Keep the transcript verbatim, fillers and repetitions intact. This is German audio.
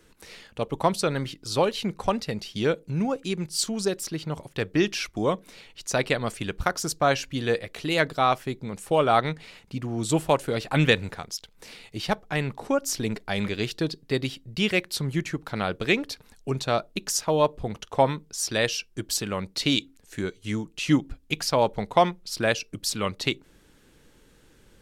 Dort bekommst du dann nämlich solchen Content hier nur eben zusätzlich noch auf der Bildspur. Ich zeige ja immer viele Praxisbeispiele, Erklärgrafiken und Vorlagen, die du sofort für euch anwenden kannst. Ich habe einen Kurzlink eingerichtet, der dich direkt zum YouTube-Kanal bringt unter xhauer punkt com slash yt für YouTube. xhauer punkt com slash yt.